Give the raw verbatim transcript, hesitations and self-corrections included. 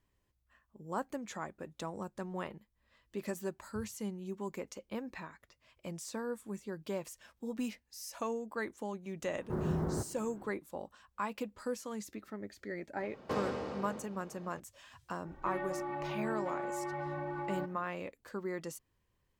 Let them try, but don't let them win. Because the person you will get to impact and serve with your gifts will be so grateful you did. So grateful. I could personally speak from experience. I, for months and months and months, um, I was paralyzed in my career decision.